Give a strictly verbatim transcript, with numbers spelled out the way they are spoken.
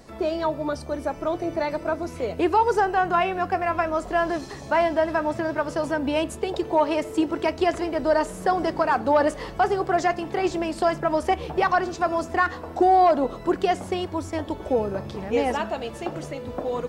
tem algumas cores à pronta entrega pra você. E vamos andando aí, o meu câmera vai mostrando, vai andando e vai mostrando pra você os ambientes. Tem que correr sim, porque aqui as vendedoras são decoradoras, fazem o projeto em três dimensões pra você. E agora a gente vai mostrar couro, porque é cem por cento couro aqui, não é mesmo? Exatamente, cem por cento couro,